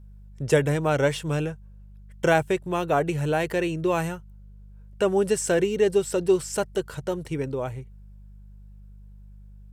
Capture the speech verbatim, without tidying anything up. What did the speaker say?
जॾहिं मां रश महिल ट्रैफ़िक मां गाॾी हलाए करे ईंदो आहियां, त मुंहिंजे सरीर जो सॼो सतु ख़तमु थी वेंदो आहे।